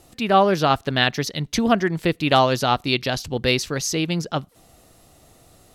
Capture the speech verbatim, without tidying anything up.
fifty dollars off the mattress and two hundred fifty dollars off the adjustable base for a savings of